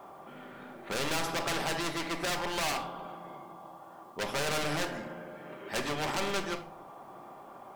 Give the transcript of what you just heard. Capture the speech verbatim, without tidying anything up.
فإن أصدق الحديث كتاب الله، وخير الهدي هدي محمد